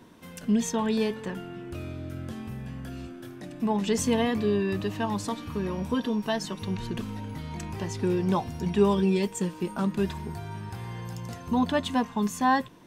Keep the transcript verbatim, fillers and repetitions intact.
Miss Henriette. Bon, j'essaierai de, de faire en sorte qu'on retombe pas sur ton pseudo. Parce que non, deux Henriette, ça fait un peu trop. Bon, toi, tu vas prendre ça.